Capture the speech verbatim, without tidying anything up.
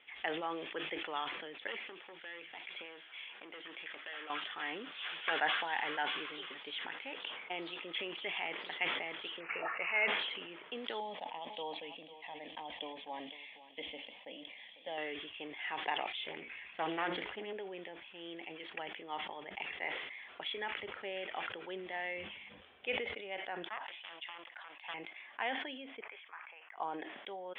along with the glass. So it's very simple, very effective, and doesn't take a very long time. So that's why I love using the Dishmatic. And you can change the head, like I said, you can change the head to use indoors or outdoors, or you can just have an outdoors one specifically. So you can have that option. So I'm now just cleaning the window pane and just wiping off all the excess washing up liquid off the window. Give this video a thumbs up if you enjoyed the content. I also use the Dishmatic on doors